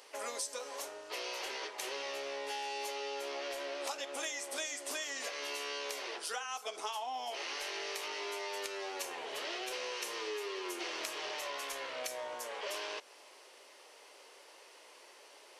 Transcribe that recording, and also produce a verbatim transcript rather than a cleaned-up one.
Rooster. Honey, please, please, please, drive them home.